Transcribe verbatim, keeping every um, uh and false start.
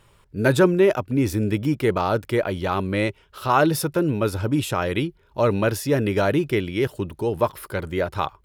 نجم نے اپنی زندگی کے بعد کے ایام میں خالصتاً مذہبی شاعری اور مرثیہ نگاری کے لیے خود کو وقف کر دیا تھا۔